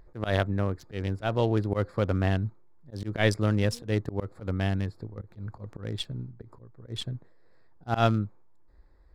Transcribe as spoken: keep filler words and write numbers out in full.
if I have no experience. I've always worked for the man. As you guys learned yesterday, to work for the man is to work in corporation, big corporation. Um,